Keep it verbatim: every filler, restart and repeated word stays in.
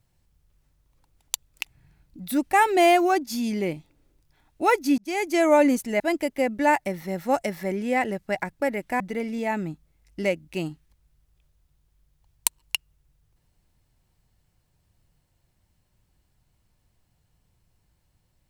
Du ka mee wodzii le? Wodzi J J Rawlings le ƒe ŋkeke blaeve-vɔ-evelia le ƒe akpe ɖeka adrelia me le G.